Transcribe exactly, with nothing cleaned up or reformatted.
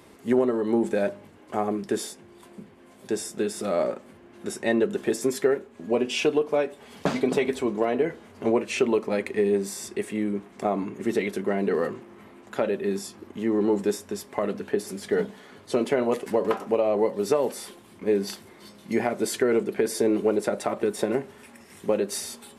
you want to remove that um, this this this uh, this end of the piston skirt. What it should look like, you can take it to a grinder, and what it should look like is if you um, if you take it to a grinder or cut it, is you remove this this part of the piston skirt. So in turn, what what what uh, what results is you have the skirt of the piston when it's at top dead center, but it's